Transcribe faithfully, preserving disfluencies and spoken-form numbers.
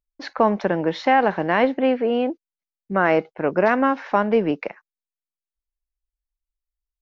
Moarns komt der in gesellige nijsbrief yn mei it programma fan dy wike.